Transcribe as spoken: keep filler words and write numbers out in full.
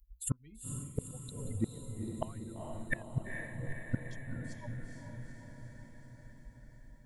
For me, I